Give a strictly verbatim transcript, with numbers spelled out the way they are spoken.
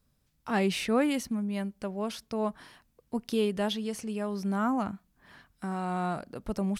А еще есть момент того, что окей, даже если я узнала, а, потому что